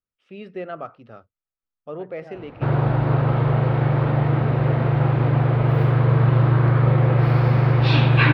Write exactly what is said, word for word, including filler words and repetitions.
fees देना बाकी था और वो पैसे लेके